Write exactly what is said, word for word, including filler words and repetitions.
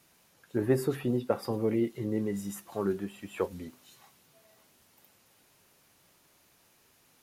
Le vaisseau finit par s'envoler et Némésis prend le dessus sur Bee.